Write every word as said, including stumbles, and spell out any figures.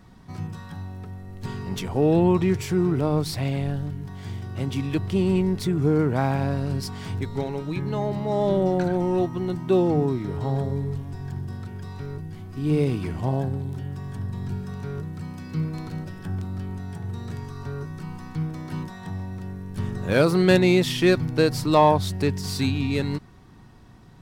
And you hold your true love's hand, and you look into her eyes. You're gonna weep no more, open the door, you're home. Yeah, you're home. There's many a ship that's lost at sea, and